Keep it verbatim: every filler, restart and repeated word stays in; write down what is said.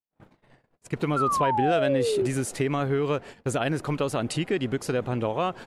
Es gibt immer so zwei Bilder, wenn ich dieses Thema höre. Das eine kommt aus der Antike, die Büchse der Pandora.